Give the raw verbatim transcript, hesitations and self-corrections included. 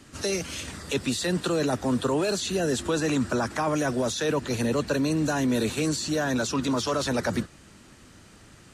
Epicentro de la controversia después del implacable aguacero que generó tremenda emergencia en las últimas horas en la capital.